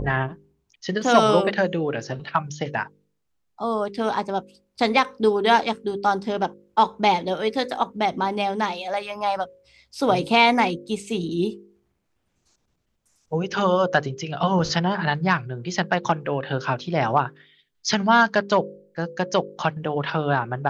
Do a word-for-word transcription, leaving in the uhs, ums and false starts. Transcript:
นะฉันจะเธอส่งรูปให้เธอดูเดี๋ยวฉันทำเสร็จอ่ะเออเธออาจจะแบบฉันอยากดูด้วยอยากดูตอนเธอแบบออกแบบแล้วเอ้ยเธอจะออกแบบมาแนวไหนอะไรยังไงแบบสวยแค่ไหนกี่สีโอ้ยเธอแต่จริงๆอะเออฉันว่าอันนั้นอย่างหนึ่งที่ฉันไปคอนโดเธอคราวที่แล้วอ่ะฉันว่ากระจกกระกระจกคอนโดเธออ่ะมันแบบ